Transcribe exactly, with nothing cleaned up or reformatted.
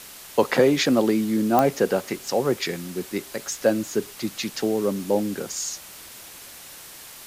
occasionally united at its origin with the extensor Digitorum longus.